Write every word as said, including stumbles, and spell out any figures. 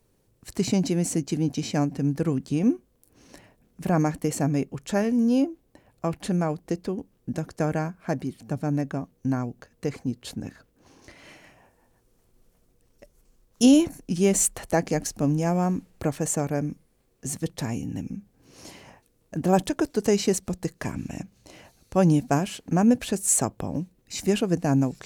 W tysiąc dziewięćset dziewięćdziesiątym drugim w ramach tej samej uczelni otrzymał tytuł doktora habilitowanego nauk technicznych. I jest, tak jak wspomniałam, profesorem zwyczajnym. Dlaczego tutaj się spotykamy? Ponieważ mamy przed sobą świeżo wydaną